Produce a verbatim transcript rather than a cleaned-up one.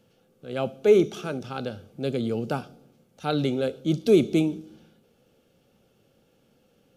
要背叛他的那个犹大，他领了一队兵